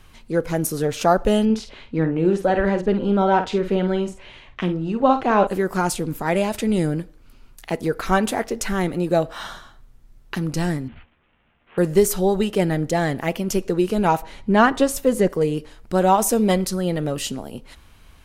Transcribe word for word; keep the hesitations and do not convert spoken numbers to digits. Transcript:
Your pencils are sharpened, your newsletter has been emailed out to your families, and you walk out of your classroom Friday afternoon at your contracted time and you go, I'm done. For this whole weekend, I'm done. I can take the weekend off, not just physically, but also mentally and emotionally.